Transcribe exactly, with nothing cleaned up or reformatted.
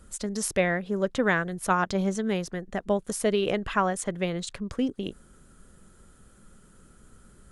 In despair, he looked around and saw to his amazement that both the city and palace had vanished completely.